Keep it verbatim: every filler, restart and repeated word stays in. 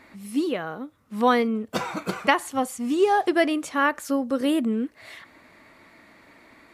Wir wollen das, was wir über den Tag so bereden,